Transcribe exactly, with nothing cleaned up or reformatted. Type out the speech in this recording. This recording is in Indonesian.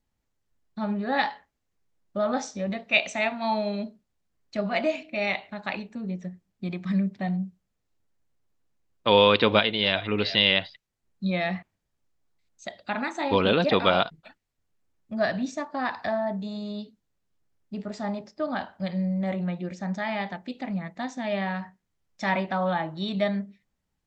Alhamdulillah lolos, ya udah kayak saya mau coba deh kayak kakak itu gitu, jadi panutan. Oh, coba ini ya, lulusnya ya. Ya, sa- karena saya Bolehlah pikir coba. awalnya nggak bisa Kak, eh, di di perusahaan itu tuh nggak nggak nerima jurusan saya, tapi ternyata saya cari tahu lagi dan